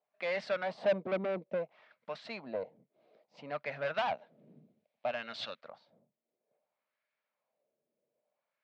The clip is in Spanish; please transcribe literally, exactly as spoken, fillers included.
que eso no es simplemente posible, sino que es verdad para nosotros.